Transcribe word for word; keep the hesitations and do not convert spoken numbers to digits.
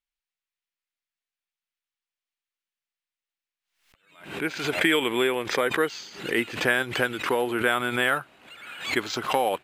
This is a field of Leyland cypress, eight to ten, ten to twelves are down in there. Give us a call.